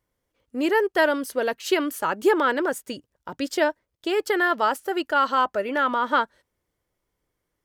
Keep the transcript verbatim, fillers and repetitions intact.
निरन्तरं स्वलक्ष्यं साध्यमानम् अस्ति, अपि च केचन वास्तविकाः परिणामाः